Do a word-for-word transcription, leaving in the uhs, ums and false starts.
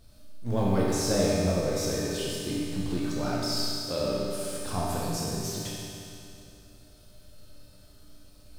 One way to say it, another way to say it is just the complete collapse of confidence in institutions.